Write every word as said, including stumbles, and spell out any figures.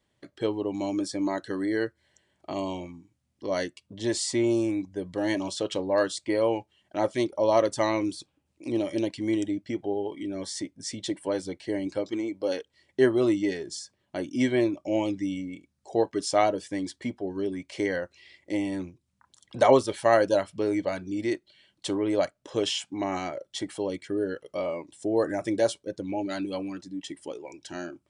pivotal moments in my career. Um, like just seeing the brand on such a large scale. And I think a lot of times, you know, in a community, people, you know, see, see Chick-fil-A as a caring company, but it really is. Like even on the corporate side of things, people really care. And that was the fire that I believe I needed to really like push my Chick-fil-A career um, forward. And I think that's at the moment I knew I wanted to do Chick-fil-A long term.